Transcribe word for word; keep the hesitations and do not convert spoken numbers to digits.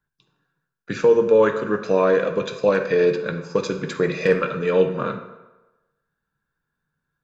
Before the boy could reply, a butterfly appeared and fluttered between him and the old man.